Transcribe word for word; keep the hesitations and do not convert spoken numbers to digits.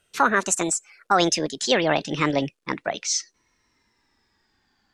for half distance owing to deteriorating handling and brakes.